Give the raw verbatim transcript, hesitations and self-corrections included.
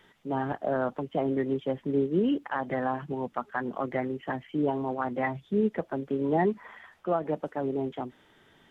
Nah, uh, Perca Indonesia sendiri adalah merupakan organisasi yang mewadahi kepentingan keluarga perkawinan campur